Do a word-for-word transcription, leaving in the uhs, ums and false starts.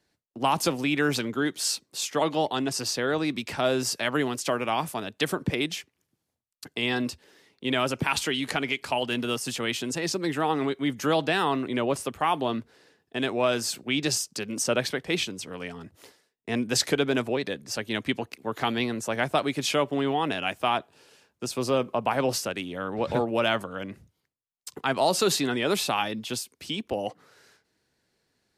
Lots of leaders and groups struggle unnecessarily because everyone started off on a different page. And, you know, as a pastor, you kind of get called into those situations. Hey, something's wrong. And we, we've drilled down, you know, what's the problem? And it was, we just didn't set expectations early on. And this could have been avoided. It's like, you know, people were coming and it's like, I thought we could show up when we wanted. I thought this was a, a Bible study or or whatever. And I've also seen on the other side, just people